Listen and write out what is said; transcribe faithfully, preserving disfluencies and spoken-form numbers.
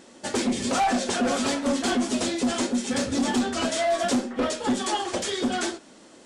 Yo tengo una chiquita que primero